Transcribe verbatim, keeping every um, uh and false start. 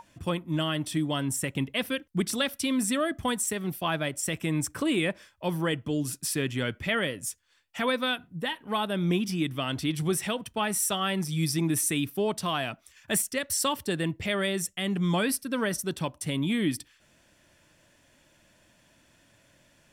zero point nine two one second effort, which left him zero point seven five eight seconds clear of Red Bull's Sergio Perez. However, that rather meaty advantage was helped by Sainz using the C four tyre, a step softer than Perez and most of the rest of the top ten used.